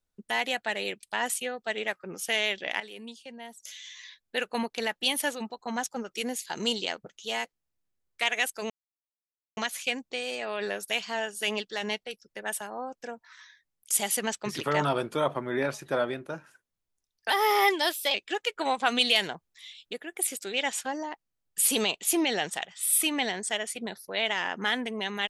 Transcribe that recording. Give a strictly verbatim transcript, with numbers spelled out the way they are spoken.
voluntaria para ir al espacio, para ir a conocer alienígenas, pero como que la piensas un poco más cuando tienes familia, porque ya cargas con más gente o los dejas en el planeta y tú te vas a otro, se hace más ¿Y si fuera una complicado. aventura familiar, si te la avientas? Ah, no sé, creo que como familia no. Yo creo que si estuviera sola, sí me, sí me lanzara, sí me lanzara, sí me fuera, mándenme a Marte